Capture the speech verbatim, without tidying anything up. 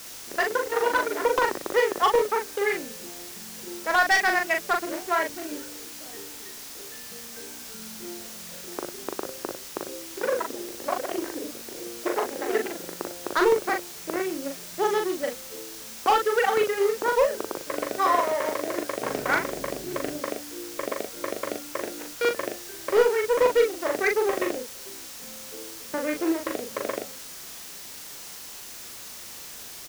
That's okay, what happened? Come back, please, I'm on press three. Can I beg I don't get stuck in the slide, please? I'm on press three. What level is this? Oh, do we, are we doing this level? No. Huh? Oh, wait for more people, sir. Wait for more people. Sir, wait for more people.